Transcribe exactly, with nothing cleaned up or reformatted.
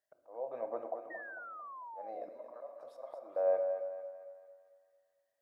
هو بينه وبينه كله يعني لما جربت بصراحة ال-